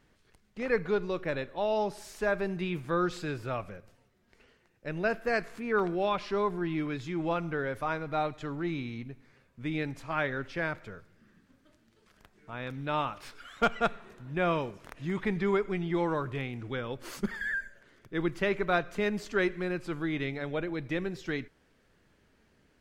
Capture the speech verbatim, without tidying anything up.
Get a good look at it, all seventy verses of it. And let that fear wash over you as you wonder if I'm about to read the entire chapter. I am not. No, you can do it when you're ordained, Will. It would take about ten straight minutes of reading, and what it would demonstrate